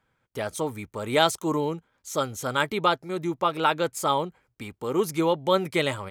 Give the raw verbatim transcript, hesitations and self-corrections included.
त्याचो विपर्यास करून सनसनाटी बातम्यो दिवपाक लागतसावन पेपरूच घेवप बंद केलें हांवें.